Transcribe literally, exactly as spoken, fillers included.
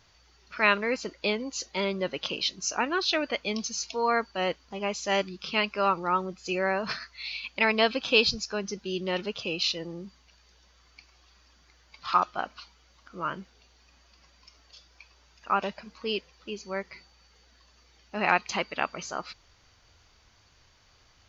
parameters, an int and a notification. So I'm not sure what the int is for, but like I said, you can't go wrong with zero. And our notification is going to be notification pop up. Come on. Autocomplete, please work. Okay, I'll type it out myself.